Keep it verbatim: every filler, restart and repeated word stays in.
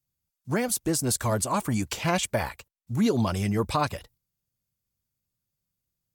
Ramps Business Cards offer you cash back, real money in your pocket.